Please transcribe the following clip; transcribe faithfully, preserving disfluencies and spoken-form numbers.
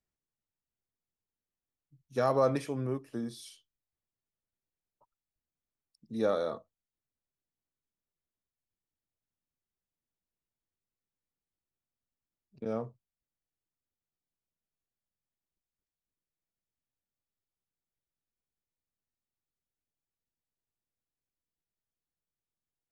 Ja, aber nicht unmöglich. Ja, ja. Ja.